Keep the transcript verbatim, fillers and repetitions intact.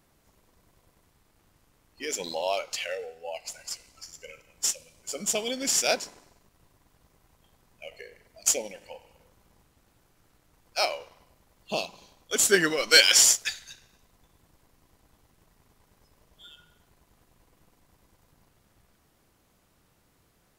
He has a lot of terrible blocks next to him. This is gonna unsummon. Is unsummon in this set? Okay, unsummoner called. Oh. Huh. Let's think about this.